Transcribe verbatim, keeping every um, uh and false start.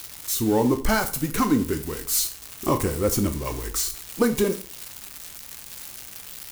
So we're on the path to becoming bigwigs. Okay, that's enough about wigs. LinkedIn.